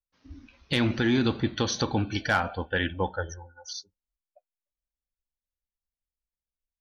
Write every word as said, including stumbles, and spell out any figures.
È un periodo piuttosto complicato per il Boca Juniors.